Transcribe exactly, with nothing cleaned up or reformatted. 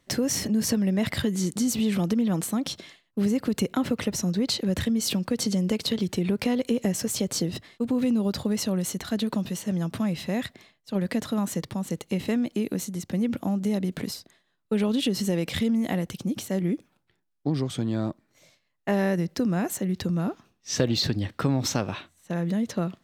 tous, nous sommes le mercredi dix-huit juin deux mille vingt-cinq. Vous écoutez Info Club Sandwich, votre émission quotidienne d'actualité locale et associative. Vous pouvez nous retrouver sur le site radio campus amiens point f r, sur le quatre-vingt-sept point sept F M et aussi disponible en D A B plus. Aujourd'hui, je suis avec Rémi à la technique. Salut. Bonjour Sonia. Euh, de Thomas. Salut Thomas. Salut Sonia, comment ça va ? Ça va bien et toi ?